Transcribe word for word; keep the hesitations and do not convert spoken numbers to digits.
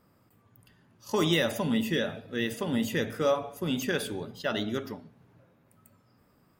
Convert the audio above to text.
厚叶凤尾蕨为凤尾蕨科凤尾蕨属下的一个种。